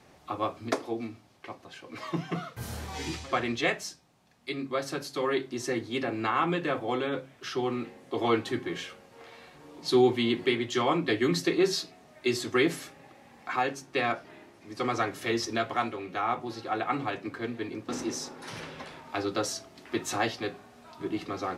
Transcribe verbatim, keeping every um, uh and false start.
Aber mit Drogen klappt das schon. Bei den Jets in West Side Story ist ja jeder Name der Rolle schon rollentypisch. So wie Baby John der Jüngste ist, ist Riff halt der, wie soll man sagen, Fels in der Brandung, da wo sich alle anhalten können, wenn irgendwas ist. Also das bezeichnet, würde ich mal sagen,